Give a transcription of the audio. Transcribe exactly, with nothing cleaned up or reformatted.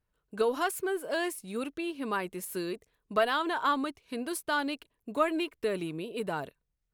گواہَس منٛز ٲسۍ یورپی حمایتہٕ سۭتۍ بناونہٕ آمٕتۍ ہندوستانٕکۍ گۄڈٕنِکۍ تعلیمی ادارٕ۔